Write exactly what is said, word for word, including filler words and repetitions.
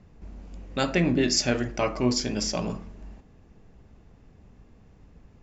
Nothing Beats having Tacos in The Summer